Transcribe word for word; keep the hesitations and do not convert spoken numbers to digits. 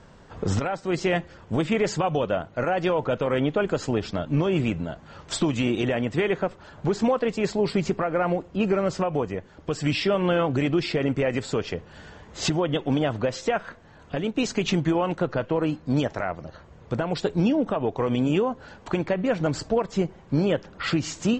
Здравствуйте! В эфире «Свобода» – радио, которое не только слышно, но и видно. В студии Леонид Велихов. Вы смотрите и слушаете программу «Игры на свободе», посвященную грядущей Олимпиаде в Сочи. Сегодня у меня в гостях олимпийская чемпионка, которой нет равных. Потому что ни у кого, кроме нее, в конькобежном спорте нет шести